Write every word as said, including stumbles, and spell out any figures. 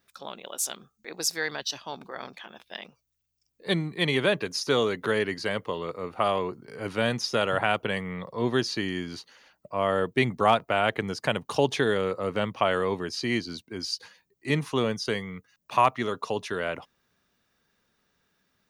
colonialism. It was very much a homegrown kind of thing. In any event, it's still a great example of how events that are happening overseas are being brought back, and this kind of culture of, of empire overseas is, is influencing popular culture at home.